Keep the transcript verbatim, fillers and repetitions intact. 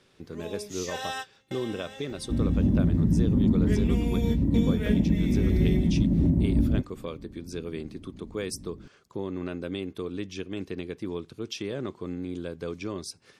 Nel resto d'Europa Londra appena sotto la parità meno zero virgola zero due e poi Parigi più zero virgola tredici e Francoforte più zero virgola venti. Tutto questo con un andamento leggermente negativo oltreoceano, con il Dow Jones